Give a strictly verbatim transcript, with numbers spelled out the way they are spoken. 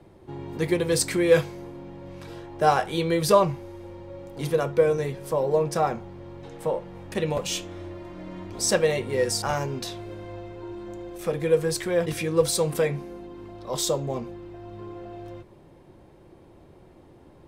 the good of his career that he moves on. He's been at Burnley for a long time, for pretty much seven, eight years, and for the good of his career, if you love something or someone,